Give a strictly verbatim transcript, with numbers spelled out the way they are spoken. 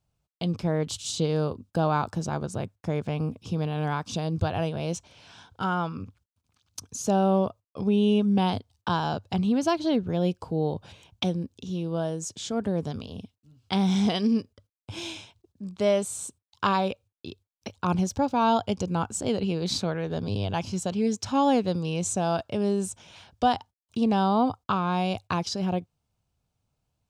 encouraged to go out because I was like craving human interaction. But anyways, um, so we met up and he was actually really cool and he was shorter than me. And this, I, on his profile, it did not say that he was shorter than me. It actually said he was taller than me. So it was, but you know, I actually had a